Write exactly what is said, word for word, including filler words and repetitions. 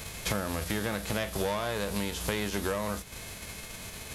term. If you're going to connect Y, that means phase of ground.